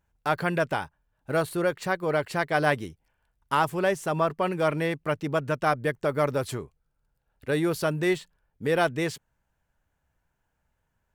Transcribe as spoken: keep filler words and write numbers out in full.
अखण्डता र सुरक्षाको रक्षाका लागि आफूलाई समर्पण गर्ने प्रतिबद्धता व्यक्त गर्दछु र यो सन्देश मेरा देश